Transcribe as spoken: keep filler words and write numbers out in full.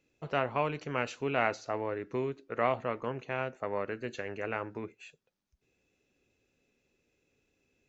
در حالی که مشغول اسبسواری بود راه را گم کرد و وارد جنگل انبوهی شد.